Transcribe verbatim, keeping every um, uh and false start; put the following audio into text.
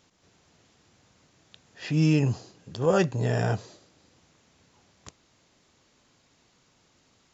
фильм два дня